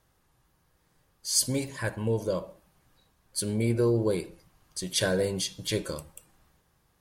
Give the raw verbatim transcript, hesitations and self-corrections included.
Smith had moved up to middleweight to challenge Jacob.